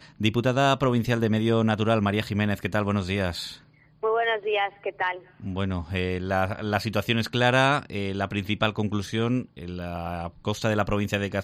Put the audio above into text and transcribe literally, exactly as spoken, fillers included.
Diputada provincial de Medio Natural, María Jiménez, ¿qué tal? Buenos días. Muy buenos días, ¿qué tal? Bueno, eh, la, la situación es clara. Eh, la principal conclusión, en la costa de la provincia de